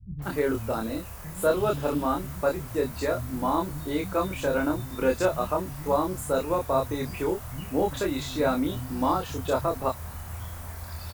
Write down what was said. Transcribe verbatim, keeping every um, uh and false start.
ಹೇಳುತ್ತಾನೆ, ಸರ್ವಧರ್ಮಾನ್ ಪರಿತ್ಯಜ್ಯ ಮಾಂ ಏಕಂ ಶರಣಂ ವ್ರಜ ಅಹಂ ತ್ವಾಂ ಸರ್ವ ಪಾಪೇಭ್ಯೋ ಮೋಕ್ಷಯಿಷ್ಯಾಮಿ ಮಾ ಶುಚಃ ಭ